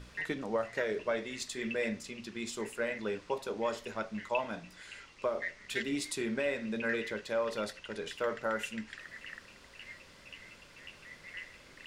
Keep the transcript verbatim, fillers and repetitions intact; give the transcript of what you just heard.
Couldn't work out why these two men seemed to be so friendly and what it was they had in common. But to these two men, the narrator tells us, because it's third person,